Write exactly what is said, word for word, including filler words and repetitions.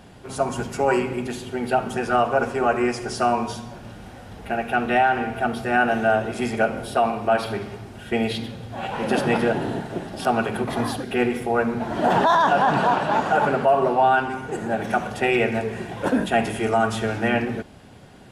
Songs with Troy, he just rings up and says, oh, I've got a few ideas for songs. Kind of come down, and he comes down, and uh, he's usually got the song mostly finished. He just needs a, someone to cook some spaghetti for him, open, open a bottle of wine, and then a cup of tea, and then change a few lines here and there. And